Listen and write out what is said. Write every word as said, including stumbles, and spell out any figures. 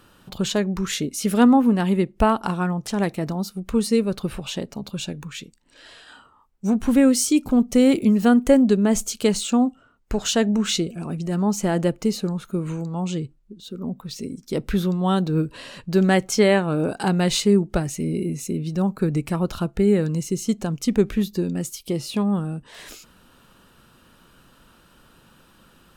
entre chaque bouchée. Si vraiment vous n'arrivez pas à ralentir la cadence, vous posez votre fourchette entre chaque bouchée. Vous pouvez aussi compter une vingtaine de mastications pour chaque bouchée. Alors évidemment, c'est adapté selon ce que vous mangez, selon que c'est, qu'il y a plus ou moins de, de matière à mâcher ou pas. C'est, c'est évident que des carottes râpées nécessitent un petit peu plus de mastication.